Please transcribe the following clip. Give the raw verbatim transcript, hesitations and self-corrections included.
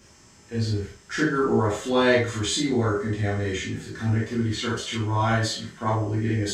as a trigger or a flag for seawater contamination. If the conductivity starts to rise, you're probably getting a